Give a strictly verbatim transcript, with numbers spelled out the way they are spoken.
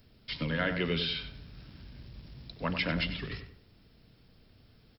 Personally, I give us one chance in three.